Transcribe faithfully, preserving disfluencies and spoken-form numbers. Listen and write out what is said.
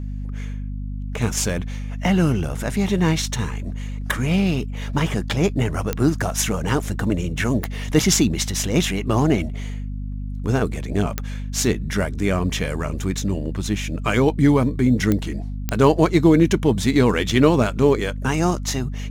Cass said, "Hello, love, have you had a nice time?" "Great. Michael Clayton and Robert Booth got thrown out for coming in drunk. They're to see Mister Slattery at morning." Without getting up, Sid dragged the armchair round to its normal position. "I hope you haven't been drinking. I don't want you going into pubs at your age, you know that, don't you?" "I ought to.